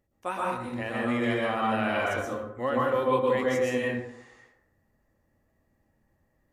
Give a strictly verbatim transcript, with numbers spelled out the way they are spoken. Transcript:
Fuck. And then on uh, so Warren Fogle breaks in.